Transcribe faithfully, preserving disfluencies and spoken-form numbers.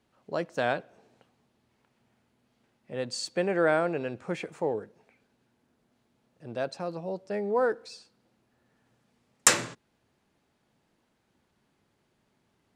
like that, and it'd spin it around and then push it forward. And that's how the whole thing works.